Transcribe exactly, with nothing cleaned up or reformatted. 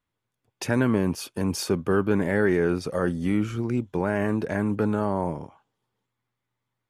Tenements in suburban areas are usually bland and banal.